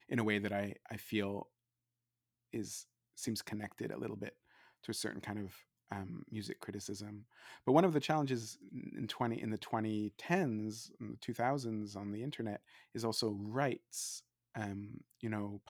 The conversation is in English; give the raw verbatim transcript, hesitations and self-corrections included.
in a way that I, I feel is seems connected a little bit to a certain kind of um, music criticism. But one of the challenges in twenty in the twenty tens, in the two thousands on the internet is also rights. Um, you know,